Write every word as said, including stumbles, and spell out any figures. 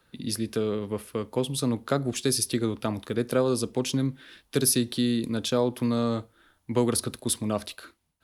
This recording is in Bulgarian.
излита в космоса, но как въобще се стига до там? Откъде трябва да започнем, търсейки началото на българската космонавтика?